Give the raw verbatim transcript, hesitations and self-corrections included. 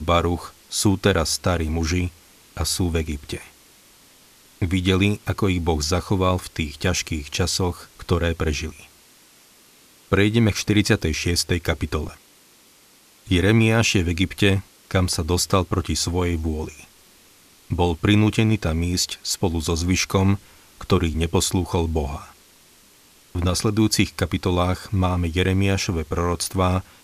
Baruch sú teraz starí muži a sú v Egypte. Videli, ako ich Boh zachoval v tých ťažkých časoch, ktoré prežili. Prejdeme k štyridsiatej šiestej kapitole. Jeremiáš je v Egypte, kam sa dostal proti svojej vôli. Bol prinútený tam ísť spolu so zvyškom, ktorý neposlúchol Boha. V nasledujúcich kapitolách máme Jeremiášove proroctvá